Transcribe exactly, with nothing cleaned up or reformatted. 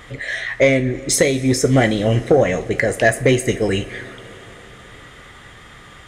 and save you some money on foil, because that's basically